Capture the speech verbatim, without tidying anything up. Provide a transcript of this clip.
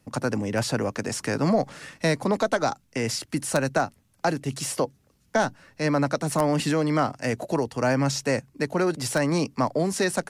方でもいらっしゃるわけですけれども、えー、この方が、えー、執筆されたあるテキストが、えー、まあ中田さんを非常にまあ、えー、心を捉えまして、でこれを実際にまあ音声作